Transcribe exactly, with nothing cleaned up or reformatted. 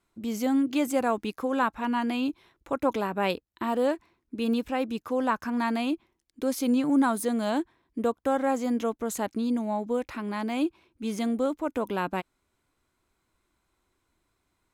बिजों गेजेराव बिखौ लाफानानै फटक लाबाय आरो बेनिफ्राय बिखौ लाखांनानै दसेनि उनाव जोङो डक्टर राजेन्द्र प्रसादनि न'आवबो थांनानै बिजोंबो फटक लाबाय।